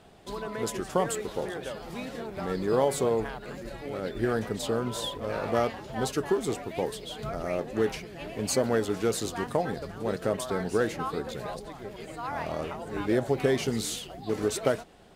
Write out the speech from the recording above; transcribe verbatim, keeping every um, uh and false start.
Mister Trump's proposals. I mean, you're also uh, hearing concerns uh, about Mister Cruz's proposals, uh, which in some ways are just as draconian when it comes to immigration, for example. Uh, the implications with respect